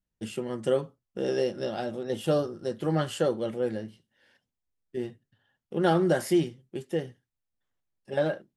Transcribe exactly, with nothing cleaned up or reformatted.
de Truman Show, de, de, de, de show, de Truman Show, al rey le dije. Sí. Una onda así, ¿viste? Te da,